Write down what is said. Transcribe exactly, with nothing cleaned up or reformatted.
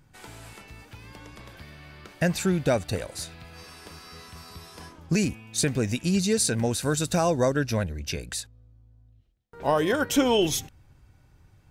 and through dovetails. Lee, simply the easiest and most versatile router joinery jigs. Are your tools